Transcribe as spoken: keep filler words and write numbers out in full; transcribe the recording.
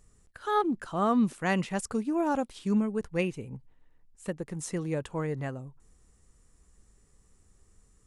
"Come, come, Francesco, you are out of humor with waiting," said the conciliatory Anello.